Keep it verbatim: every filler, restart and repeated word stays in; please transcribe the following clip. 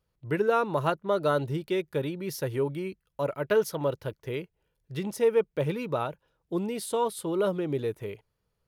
बिड़ला महात्मा गांधी के करीबी सहयोगी और अटल समर्थक थे, जिनसे वे पहली बार उन्नीस सौ सोलह में मिले थे।